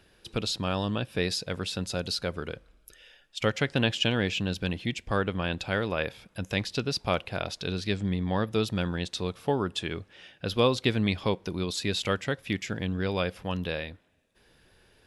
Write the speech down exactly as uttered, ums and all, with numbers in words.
It's put a smile on my face ever since I discovered it. Star Trek The Next Generation has been a huge part of my entire life, and thanks to this podcast, it has given me more of those memories to look forward to, as well as given me hope that we will see a Star Trek future in real life one day.